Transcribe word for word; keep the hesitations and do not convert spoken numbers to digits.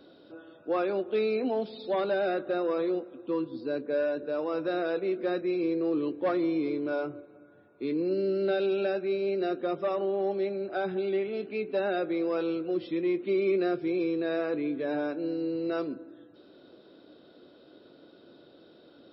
ويقيموا الصلاة ويؤتوا الزكاة وذلك دين القيمة إن الذين كفروا من أهل الكتاب والمشركين في نار جهنم